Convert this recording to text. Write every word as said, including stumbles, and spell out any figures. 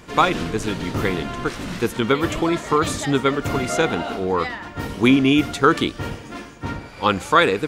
Biden visited Ukraine and Turkey. That's November twenty-first to November twenty-seventh, or We Need Turkey. On Friday, the